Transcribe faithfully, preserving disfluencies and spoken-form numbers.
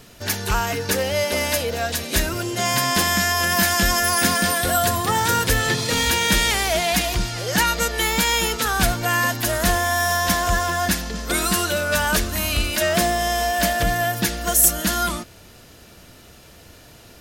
I wait on you now. No other name like the name of our God, ruler of the earth, the